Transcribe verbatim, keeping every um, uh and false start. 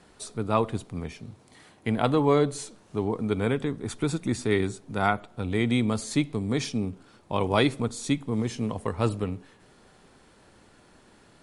without his permission. In other words, the, the narrative explicitly says that a lady must seek permission, or a wife must seek permission of her husband